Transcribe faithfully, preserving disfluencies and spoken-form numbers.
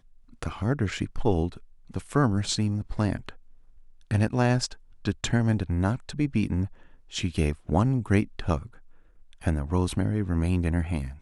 The harder she pulled, the firmer seemed the plant, and at last, determined not to be beaten, she gave one great tug, and the rosemary remained in her hand.